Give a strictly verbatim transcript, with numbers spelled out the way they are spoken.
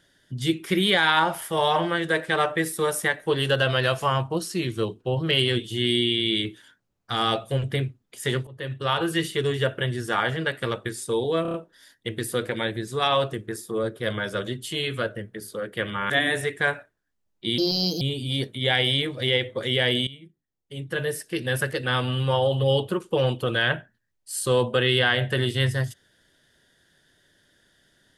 de criar formas daquela pessoa ser acolhida da melhor forma possível, por meio de ah, contem- que sejam contemplados os estilos de aprendizagem daquela pessoa. Tem pessoa que é mais visual, tem pessoa que é mais auditiva, tem pessoa que é mais kinésica. E, E, e, e, e aí, e aí, e aí entra nesse, que- nessa, que- na, no, no outro ponto, né? Sobre a inteligência